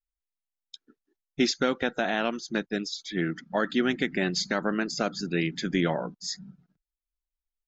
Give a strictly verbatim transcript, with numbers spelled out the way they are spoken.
He spoke at the Adam Smith Institute arguing against government subsidy to the arts.